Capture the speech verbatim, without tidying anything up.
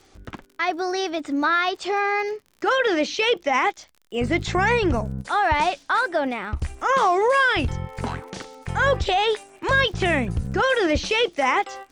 I believe it's my turn. Go to the shape that is a triangle. All right, I'll go now. All right. Okay, my turn. Go to the shape that